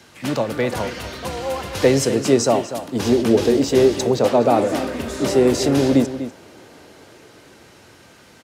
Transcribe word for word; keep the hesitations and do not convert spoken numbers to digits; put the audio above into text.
舞蹈的 battle、dancer 的介绍，以及我的一些从小到大的一些心路历程。